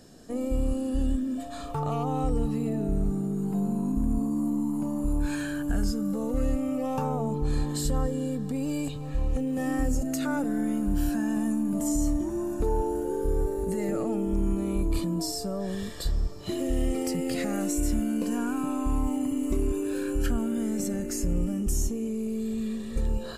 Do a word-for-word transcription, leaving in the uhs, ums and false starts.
All of you as a bowing wall shall ye be, and as a tottering fence they only consult to cast him down from his excellency.